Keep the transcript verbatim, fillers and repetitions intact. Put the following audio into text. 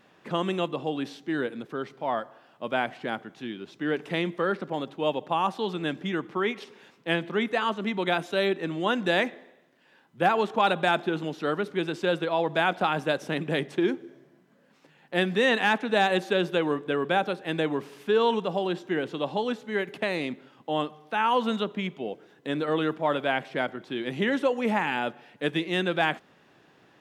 coming of the Holy Spirit in the first part of Acts chapter two. The Spirit came first upon the twelve apostles, and then Peter preached, and three thousand people got saved in one day. That was quite a baptismal service because it says they all were baptized that same day too. And then after that, it says they were, they were baptized and they were filled with the Holy Spirit. So the Holy Spirit came on thousands of people in the earlier part of Acts chapter two. And here's what we have at the end of Acts.